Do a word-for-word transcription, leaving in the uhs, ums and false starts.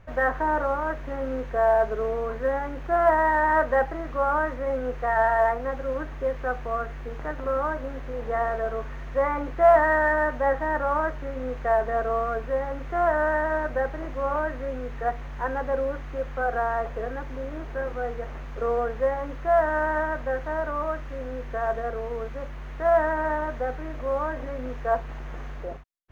Хорошенька, друженька, да пригоженька, ай на дружке сапожки, как злоденький я друженька, да хорошенька, дороженька, да пригоженька, а на дорожке парася, на плисовая роженька, да хорошенька, дороженька, да пригоженька.